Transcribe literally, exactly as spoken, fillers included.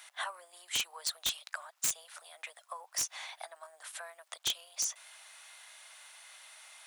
How relieved she was when she had got safely under the oaks and among the fern of the chase.